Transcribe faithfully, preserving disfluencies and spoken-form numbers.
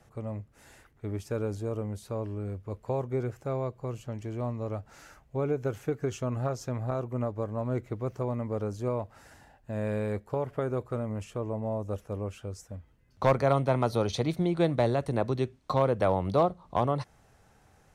کنم که بیشتر از یار مثال به کار گرفته و کارشان جریان داره، ولی در فکرشان هستیم هر گونه برنامه که بتوانیم بر از یا کار پیدا کنیم. انشالله ما در تلاش هستیم. کارگران در مزار شریف میگویند به علت نبود کار دوامدار آنان